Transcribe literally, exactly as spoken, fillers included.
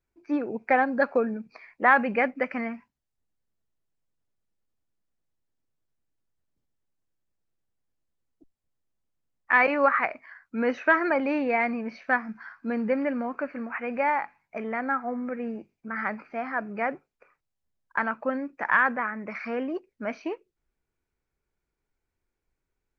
والكلام ده كله. لا بجد ده كان. ايوه ح... مش فاهمه ليه، يعني مش فاهمه. من ضمن المواقف المحرجه اللي انا عمري ما هنساها بجد، انا كنت قاعده عند خالي ماشي.